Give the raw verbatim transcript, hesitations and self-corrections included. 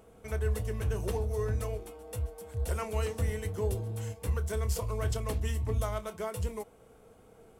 That the Ricky make the whole world know. Tell them why you really go. Let me tell them something right, you know people, Lord of God, you know.